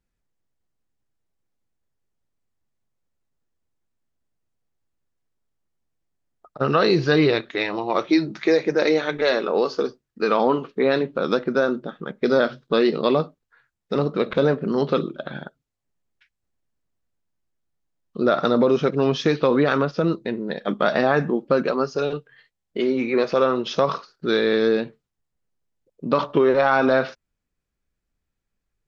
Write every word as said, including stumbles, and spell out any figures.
أنا رأيي زيك، يعني ما هو أكيد كده كده أي حاجة لو وصلت للعنف يعني فده كده أنت إحنا كده في طريق غلط. أنا كنت بتكلم في النقطة ال- لا أنا برضو شايف إنه مش شيء طبيعي مثلا إن أبقى قاعد وفجأة مثلا يجي مثلا شخص آه، ضغطه يعلى